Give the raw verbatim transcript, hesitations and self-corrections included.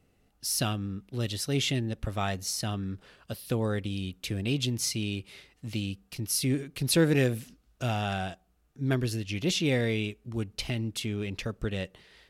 some legislation that provides some authority to an agency, the consu- conservative uh, members of the judiciary would tend to interpret it